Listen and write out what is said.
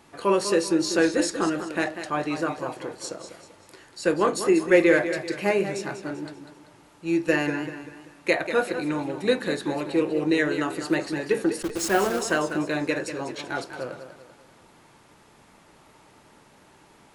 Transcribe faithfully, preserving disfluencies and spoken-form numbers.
glycolysis, and so this kind of pet tidies up after itself. So once the radioactive decay has happened, you then get a perfectly normal glucose molecule, or near enough, it makes no difference to the cell, and the cell can go and get its lunch as per.